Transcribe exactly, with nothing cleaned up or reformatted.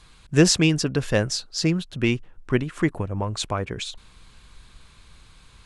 This means of defense seems to be pretty frequent among spiders.